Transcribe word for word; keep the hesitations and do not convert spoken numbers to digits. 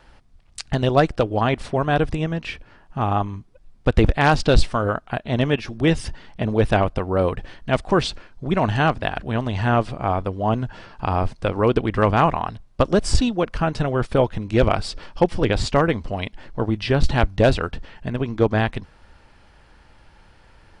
and they like the wide format of the image, um, but they've asked us for an image with and without the road. Now, of course, we don't have that. We only have uh, the one, uh, the road that we drove out on. But let's see what Content Aware Fill can give us. Hopefully a starting point where we just have desert, and then we can go back and